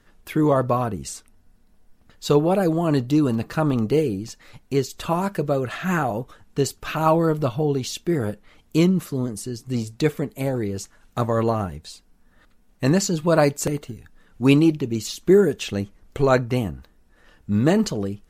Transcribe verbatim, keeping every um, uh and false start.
through our bodies. So what I want to do in the coming days is talk about how this power of the Holy Spirit influences these different areas of our lives. And this is what I'd say to you. We need to be spiritually plugged in. Mentally,